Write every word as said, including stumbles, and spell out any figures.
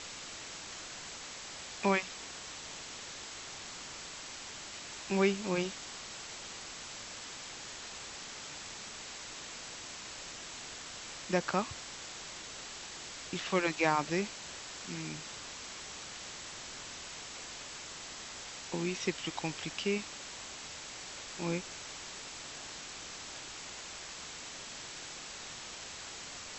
Oui, oui, oui. D'accord. Il faut le garder. Hmm. Oui, c'est plus compliqué. Oui,